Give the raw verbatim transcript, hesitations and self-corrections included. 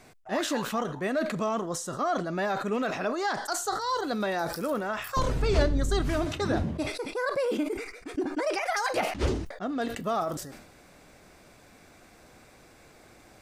ايش الفرق بين الكبار والصغار لما ياكلون الحلويات؟ الصغار لما ياكلونها حرفيا يصير فيهم كذا. يا ربي ماني قادر اوقف. اما الكبار